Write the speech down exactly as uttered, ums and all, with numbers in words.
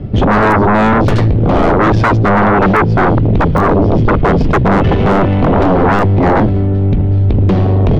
Channels and uh, recessed them a little bit so the buttons and stuff like sticking up the front of the ramp here.